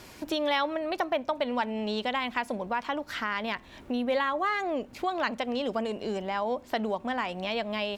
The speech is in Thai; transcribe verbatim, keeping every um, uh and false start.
จริงแล้วมันไม่จำเป็นต้องเป็นวันนี้ก็ได้นะคะสมมติว่าถ้าลูกค้าเนี่ยมีเวลาว่างช่วงหลังจากนี้หรือวันอื่นๆแล้วสะดวกเมื่อไหร่อย่างเงี้ยยังไง